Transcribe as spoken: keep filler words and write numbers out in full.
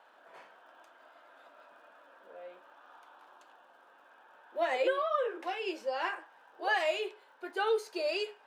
Wait. Wait. No! Wait, is that? Wait, Podolski.